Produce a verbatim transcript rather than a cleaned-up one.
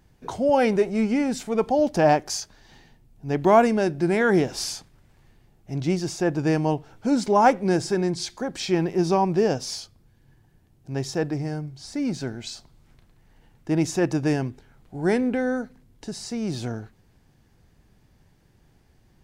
coin that you use for the poll tax. And they brought him a denarius. And Jesus said to them, well, whose likeness and inscription is on this? And they said to him, Caesar's. Then he said to them, render to Caesar